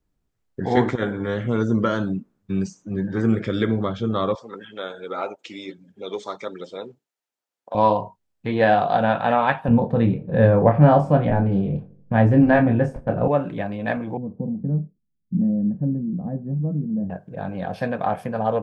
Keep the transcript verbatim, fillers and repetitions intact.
قول. الفكرة إن إحنا لازم بقى ن... نس... ن- لازم نكلمهم عشان نعرفهم إن إحنا هنبقى عدد كبير، إحنا دفعة كاملة، فاهم؟ اه، هي انا انا معاك في النقطه دي. آه، واحنا اصلا يعني احنا عايزين نعمل لسته الاول، يعني نعمل جوجل فورم كده، ن- نخلي اللي عايز يحضر يملاها، يعني عشان نبقى عارفين العدد